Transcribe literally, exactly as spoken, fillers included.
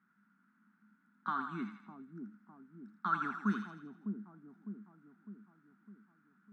奥运，奥运，奥运，奥运会，奥运会，奥运会，奥运会，奥运会。